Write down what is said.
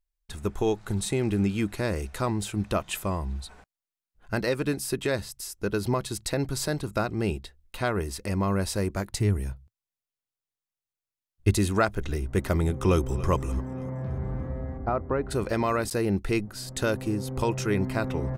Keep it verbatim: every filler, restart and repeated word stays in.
of the pork consumed in the U K comes from Dutch farms, and evidence suggests that as much as ten percent of that meat carries M R S A bacteria. It is rapidly becoming a global problem. Outbreaks of M R S A in pigs, turkeys, poultry and cattle